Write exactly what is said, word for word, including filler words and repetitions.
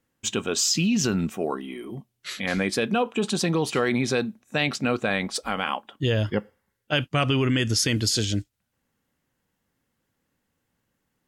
of a season for you. And they said, nope, just a single story. And he said, thanks, no thanks, I'm out. Yeah. Yep. I probably would have made the same decision.